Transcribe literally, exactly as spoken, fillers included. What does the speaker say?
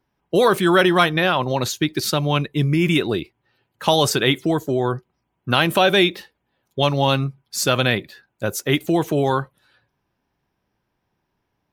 Or if you're ready right now and want to speak to someone immediately, call us at eight four four, nine five eight, one one seven eight. That's eight four four,